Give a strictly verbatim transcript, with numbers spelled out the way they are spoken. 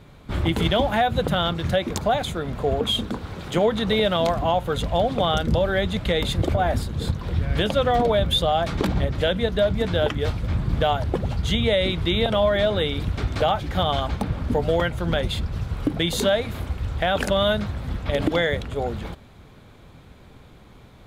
If you don't have the time to take a classroom course, Georgia D N R offers online motor education classes. Visit our website at w w w dot gadnrle dot com for more information. Be safe, have fun, and wear it, Georgia.